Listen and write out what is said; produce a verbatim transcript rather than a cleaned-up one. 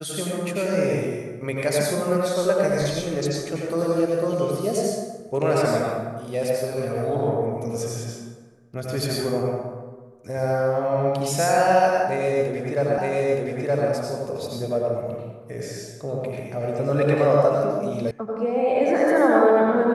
Yo soy mucho de, me caso con una sola canción y la escucho todo el día, todos los días, por una semana. Y ya después me aburro, entonces no estoy seguro. Ah, quizá de, debí tirar, de, debí tirar las fotos de Bad Bunny. Es como que ahorita no le he quemado tanto y la... Ok, esa es una muy buena, muy